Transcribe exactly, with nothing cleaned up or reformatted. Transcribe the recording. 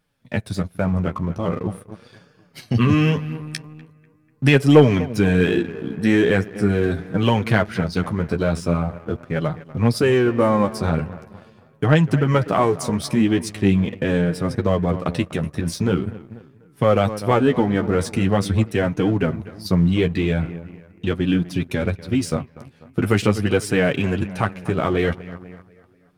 femtonhundra kommentarer. Oh. Mm. Det är ett långt, det är ett, en lång caption, så jag kommer inte läsa upp hela. Men hon säger bland annat så här: jag har inte bemött allt som skrivits kring eh, Svenska Dagbladet-artikeln tills nu. För att varje gång jag börjar skriva så hittar jag inte orden som ger det jag vill uttrycka rättvisa. För det första så vill jag säga innerligt tack till alla er